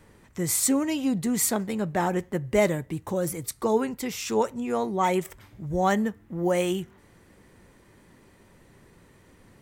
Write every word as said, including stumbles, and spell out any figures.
The sooner you do something about it, the better, because it's going to shorten your life one way